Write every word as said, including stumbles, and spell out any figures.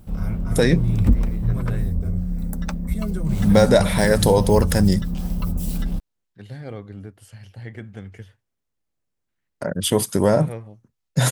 알, طيب. 알아보니 되는데 약간 필연적으로 بدأ 이상해지더라고. حياته أدوار تانية. لا يا راجل، ده انت سهلتها جدا كده. شفت بقى. اه.